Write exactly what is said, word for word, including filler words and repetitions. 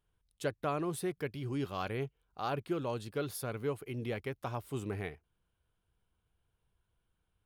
چٹانوں سے کٹی ہوئی غاریں آرکیالوجیکل سروے آف انڈیا کے تحفظ میں ہیں۔